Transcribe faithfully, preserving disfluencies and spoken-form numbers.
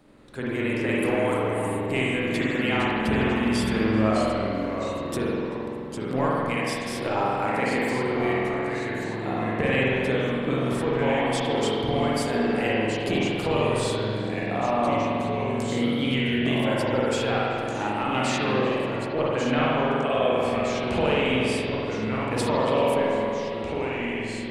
Couldn't get anything going. Gave them too many opportunities to uh, to to work against us. Uh, I think if we had uh, been able to move the football and score some points and, and keep it close, uh, you, you give your defense a better shot. I'm not sure what the number of plays as far as offense.